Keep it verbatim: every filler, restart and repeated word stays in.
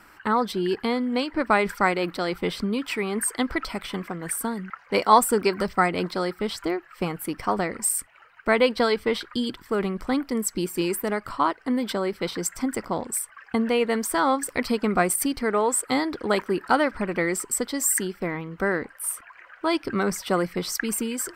algae, and may provide fried egg jellyfish nutrients and protection from the sun. They also give the fried egg jellyfish their fancy colors. Fried egg jellyfish eat floating plankton species that are caught in the jellyfish's tentacles, and they themselves are taken by sea turtles and likely other predators such as seafaring birds. Like most jellyfish species,